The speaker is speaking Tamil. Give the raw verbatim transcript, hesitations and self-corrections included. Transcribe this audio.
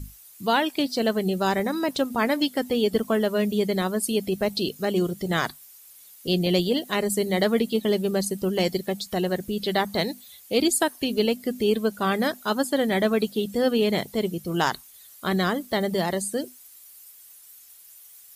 வாழ்க்கை செலவு நிவாரணம் மற்றும் பணவீக்கத்தை எதிர்கொள்ள வேண்டியதன் அவசியத்தை பற்றி வலியுறுத்தினார். இந்நிலையில் அரசின் நடவடிக்கைகளை விமர்சித்துள்ள எதிர்க்கட்சித் தலைவர் பீட்டர் டாட்டன் எரிசக்தி விலைக்கு தீர்வு காண அவசர நடவடிக்கை தேவை என தெரிவித்துள்ளார். ஆனால் தனது அரசு